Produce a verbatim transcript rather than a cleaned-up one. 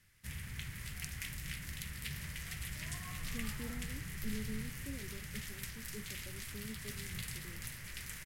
Censurado, el obelisco de Alberto Sánchez desapareció de forma misteriosa.